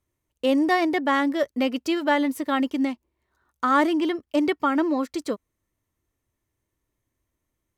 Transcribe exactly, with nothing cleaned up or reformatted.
എന്താ എൻറെ bank negative balance കാണിക്കുന്നെ? ആരെങ്കിലും എൻറെ പണം മോഷ്ടിച്ചോ?